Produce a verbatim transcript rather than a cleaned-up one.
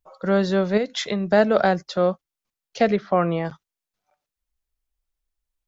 Rozovich in Palo Alto, California.